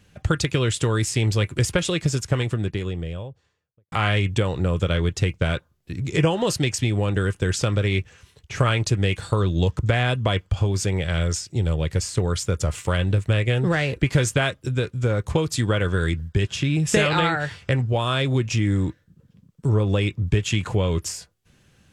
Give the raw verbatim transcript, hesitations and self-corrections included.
particular story seems like, especially because it's coming from the Daily Mail, I don't know that I would take that. It almost makes me wonder if there's somebody trying to make her look bad by posing as, you know, like a source that's a friend of Meghan. Right. Because that the, the quotes you read are very bitchy sounding. They are. And why would you relate bitchy quotes